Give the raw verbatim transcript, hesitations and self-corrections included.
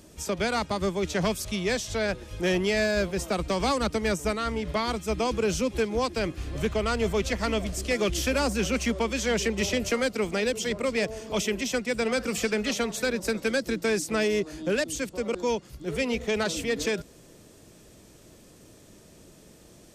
Sobera, Paweł Wojciechowski jeszcze nie wystartował, natomiast za nami bardzo dobry rzuty młotem w wykonaniu Wojciecha Nowickiego. Trzy razy rzucił powyżej osiemdziesiąt metrów, w najlepszej próbie osiemdziesiąt jeden metrów siedemdziesiąt cztery centymetry, to jest najlepszy w tym roku wynik na świecie.